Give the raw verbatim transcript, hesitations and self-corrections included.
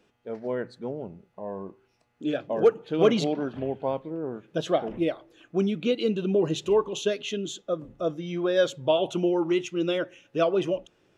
of where it's going? Or yeah, are what, two what and a quarter is more popular? Or that's right. Or, yeah, when you get into the more historical sections of of the U S, Baltimore, Richmond, and there, they always want